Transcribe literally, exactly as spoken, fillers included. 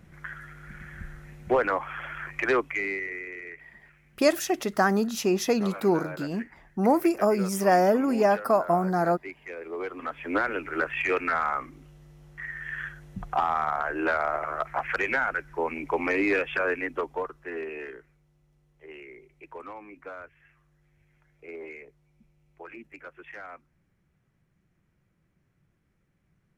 Bueno, creo que... Pierwsze czytanie dzisiejszej liturgii mówi o Izraelu jako o narodzie. A, la, a frenar con, con medidas ya de neto corte eh, económicas, eh, políticas, o sea...